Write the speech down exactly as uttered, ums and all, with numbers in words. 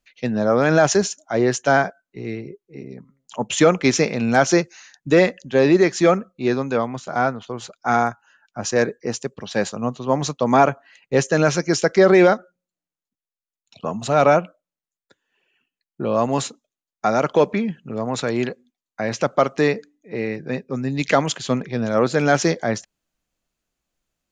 generador de enlaces, hay esta eh, eh, opción que dice enlace de redirección y es donde vamos a nosotros a hacer este proceso, ¿no? Entonces vamos a tomar este enlace que está aquí arriba, lo vamos a agarrar, lo vamos a dar copy, nos vamos a ir a esta parte eh, donde indicamos que son generadores de enlace, a este